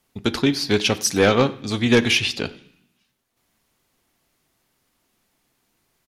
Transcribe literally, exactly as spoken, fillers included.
und Betriebswirtschaftslehre sowie der Geschichte.